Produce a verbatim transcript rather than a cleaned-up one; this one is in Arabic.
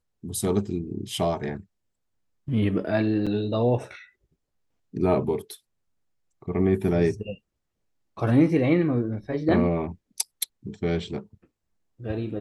بصيانة الشعر يعني. يبقى الضوافر. لا برضه. قرنية العين. ازاي؟ قرنية العين ما ما فيهاش دم؟ اه. مفيهاش لا. غريبة